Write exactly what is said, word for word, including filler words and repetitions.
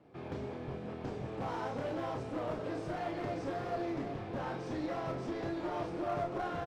Padre nostro che sei nei cieli, dacci oggi il nostro pane.